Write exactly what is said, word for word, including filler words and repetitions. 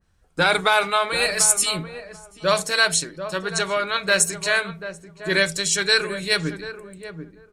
در برنامه استیم داوطلب شوید تا به جوانان دست کم گرفته شده روحیه بدید.